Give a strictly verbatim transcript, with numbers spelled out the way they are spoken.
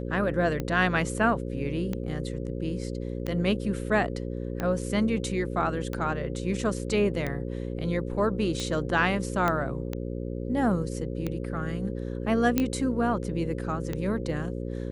"I would rather die myself, Beauty," answered the Beast, "than make you fret. I will send you to your father's cottage. You shall stay there, and your poor Beast shall die of sorrow." "No," said Beauty, crying. "I love you too well to be the cause of your death.